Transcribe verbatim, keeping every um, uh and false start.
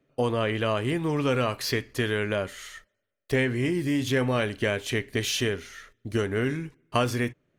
ona ilahi nurları aksettirirler. Tevhid-i cemal gerçekleşir. Gönül, Hazreti